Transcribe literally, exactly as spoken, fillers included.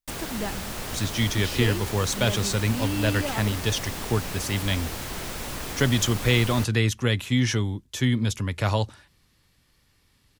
is due to appear before a special sitting of Letterkenny District Court this evening. Tributes were paid on today's Greg Hughes show to Mister McCahill.